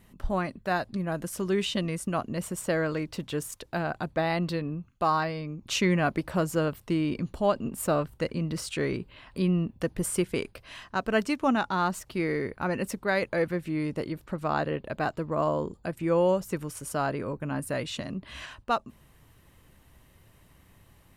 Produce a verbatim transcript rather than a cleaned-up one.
point that, you know, the solution is not necessarily to just uh, abandon buying tuna because of the importance of the industry in the Pacific. Uh, but I did want to ask you, I mean, it's a great overview that you've provided about the role of your civil society organisation, but